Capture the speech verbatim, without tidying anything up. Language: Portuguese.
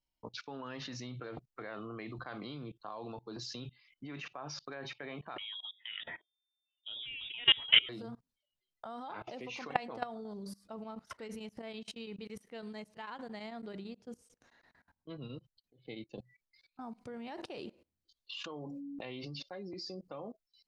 tipo um lanchezinho pra, pra no meio do caminho e tal, alguma coisa assim, e eu te passo pra te pegar em casa. Aham, ah, eu vou comprar então, então uns, algumas coisinhas pra gente ir beliscando na estrada, né? Um Doritos. Uhum, perfeito. Ah, por mim, ok. Show. Aí a gente faz isso então.